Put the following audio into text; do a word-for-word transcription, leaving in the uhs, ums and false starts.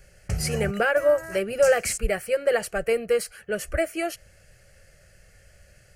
Sin embargo, debido a la expiración de las patentes, los precios